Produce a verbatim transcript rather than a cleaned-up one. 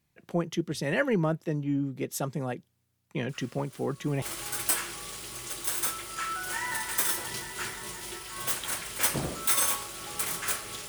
zero point two percent every month, then you get something like, you know, two point four, two and a half.